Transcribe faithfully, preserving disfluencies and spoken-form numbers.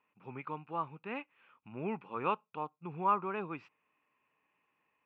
ভূমিকম্প আহোঁতে মোৰ ভয়ত তত নোহোৱাৰ দৰে হৈছে।